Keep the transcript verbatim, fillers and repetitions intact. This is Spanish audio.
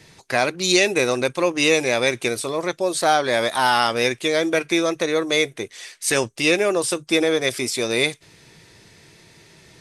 Buscar bien de dónde proviene, a ver quiénes son los responsables, a ver, a ver quién ha invertido anteriormente, se obtiene o no se obtiene beneficio de esto.